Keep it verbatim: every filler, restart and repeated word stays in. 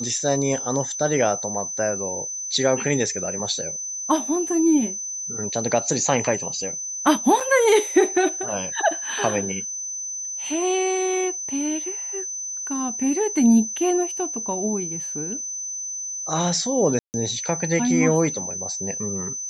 実際にあの二人が泊まった宿、違う国ですけどありましたよ。あ、本当に。うん、ちゃんとがっつりサイン書いてましたよ。あ、本当に。はい。壁に。へえ、ペルーか。ペルーって日系の人とか多いです？ああ、そうですね。比較あります。的多いと思いますね。うん。